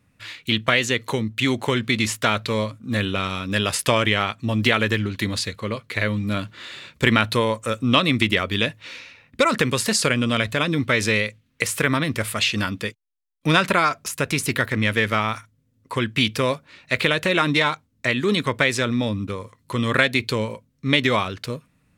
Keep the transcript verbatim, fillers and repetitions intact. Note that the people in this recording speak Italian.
il paese con più colpi di Stato nella, nella storia mondiale dell'ultimo secolo, che è un primato eh, non invidiabile, però al tempo stesso rendono la Thailandia un paese estremamente affascinante. Un'altra statistica che mi aveva colpito è che la Thailandia è l'unico paese al mondo con un reddito medio-alto,